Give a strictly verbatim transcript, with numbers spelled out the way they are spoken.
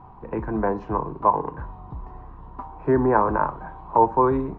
a conventional gown. Hear me out now. Hopefully